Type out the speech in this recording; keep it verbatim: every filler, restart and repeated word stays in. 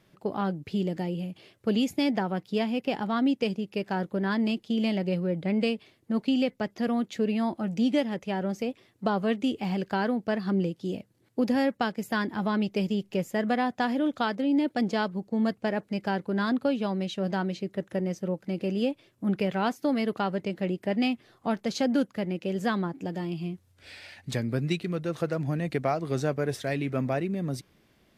को आग भी लगाई है। पुलिस ने दावा किया है कि अवामी तहरीक के कारकुनान ने कीलें लगे हुए डंडे, नुकीले पत्थरों, छुरियों और दीगर हथियारों से बावर्दी एहलकारों पर हमले किए। उधर पाकिस्तान अवामी तहरीक के सरबराह ताहिरुल कादरी ने पंजाब हुकूमत पर अपने कारकुनान को यौम शोहदा में शिरकत करने से रोकने के लिए उनके रास्तों में रुकावटें खड़ी करने और तशद्दुद करने के इल्जामात लगाए हैं। जंगबंदी की मुद्दत खत्म होने के बाद गजा पर इसराइली बमबारी में मज़ीद